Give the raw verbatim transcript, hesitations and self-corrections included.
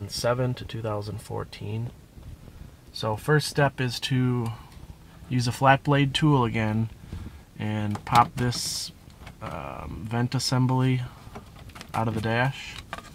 seven to two thousand fourteen. So first step is to use a flat blade tool again and pop this um, vent assembly out of the dash.